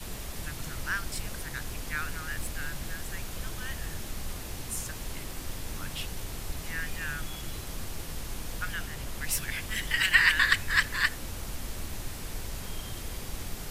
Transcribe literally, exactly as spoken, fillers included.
I wasn't allowed to because I got kicked out and all that stuff. And I was like, you know what? It sucked it much. And um, I'm not mad anymore, I swear. But, uh,